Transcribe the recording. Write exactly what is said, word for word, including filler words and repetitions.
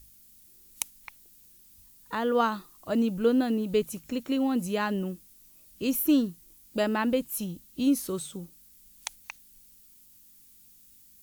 Alwa oni blona ni beti klikli wondi anu. Isi, bema beti insosu.